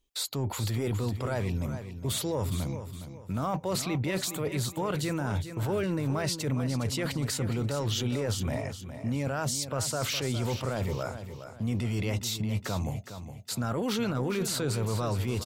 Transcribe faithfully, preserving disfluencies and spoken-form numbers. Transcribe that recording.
Стук в дверь был правильным, условным. Но после бегства из Ордена вольный мастер-мнемотехник соблюдал железное, не раз спасавшее его правило — не доверять никому. Снаружи на улице завывал ветер.